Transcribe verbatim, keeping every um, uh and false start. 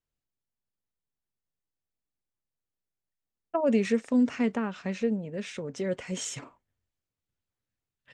到底是风太大，还是你的手劲儿太小？